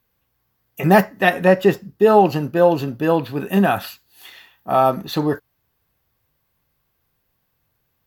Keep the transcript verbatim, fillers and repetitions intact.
And that, that, that just builds and builds and builds within us. Um, so we're